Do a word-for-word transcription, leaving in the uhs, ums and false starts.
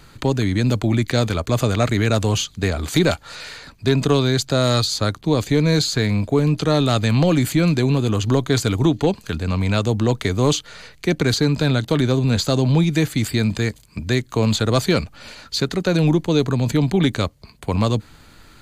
de vivienda pública de la Plaza de la Ribera dos de Alcira. Dentro de estas actuaciones se encuentra la demolición de uno de los bloques del grupo, el denominado Bloque dos, que presenta en la actualidad un estado muy deficiente de conservación. Se trata de un grupo de promoción pública formado